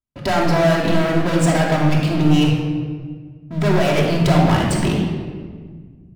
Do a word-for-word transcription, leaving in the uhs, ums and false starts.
down to, you know, ways that our government can be the way that you don't want it to be.